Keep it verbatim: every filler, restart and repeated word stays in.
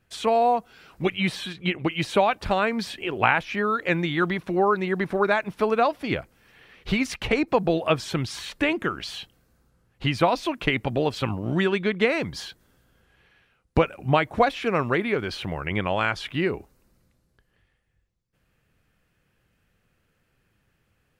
saw, what you what you saw at times last year and the year before and the year before that in Philadelphia. He's capable of some stinkers. He's also capable of some really good games. But my question on radio this morning, and I'll ask you,